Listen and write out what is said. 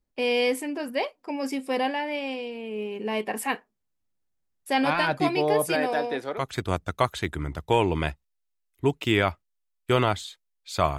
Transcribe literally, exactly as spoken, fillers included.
Es en dos D, como si fuera la de la de Tarzán. O sea, no tan Ah, cómica, tipo Planeta del sino Tesoro. kaksituhattakaksikymmentäkolme. Lukija Jonas Saar.